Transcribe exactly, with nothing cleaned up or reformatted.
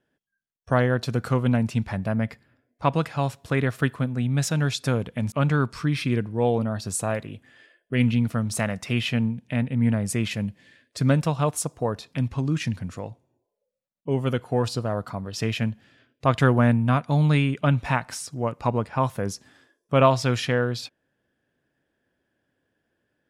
Prior to the COVID nineteen pandemic, public health played a frequently misunderstood and underappreciated role in our society, ranging from sanitation and immunization to mental health support and pollution control. Over the course of our conversation, Doctor Wen not only unpacks what public health is, but also shares